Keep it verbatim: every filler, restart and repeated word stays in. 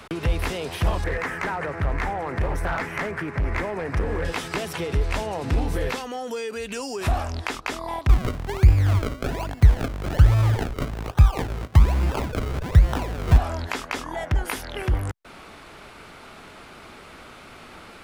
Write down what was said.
They think trumpet, louder, come on, don't stop and keep me going, do it. Let's get it on, move it. Come on, baby, do it.